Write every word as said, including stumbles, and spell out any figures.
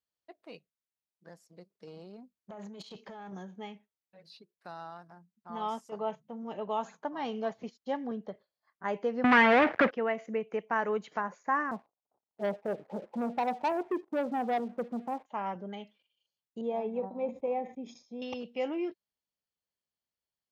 SBT, do SBT. Das mexicanas, né. Mexicana, Nossa, eu nossa. gosto mu eu gosto Muito também, eu assistia muita. Aí teve uma época que o SBT parou de passar, eh, co co começava só a repetir as novelas que tinham passado, né. E aí eu Uhum. comecei a assistir pelo You